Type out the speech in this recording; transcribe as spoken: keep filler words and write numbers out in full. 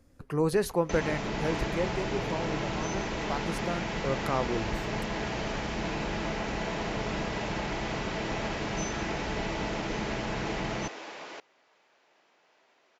The closest competent health care can be found in Amman, Pakistan or Kabul.